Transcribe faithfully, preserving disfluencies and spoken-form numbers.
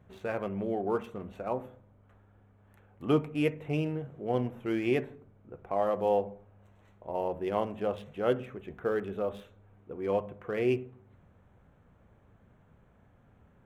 seven more worse than himself. Luke eighteen, one through eight, the parable of the unjust judge, which encourages us that we ought to pray.